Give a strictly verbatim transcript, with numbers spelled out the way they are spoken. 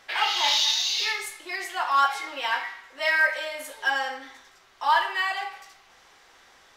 Okay, here's here's the option we have. There is an automatic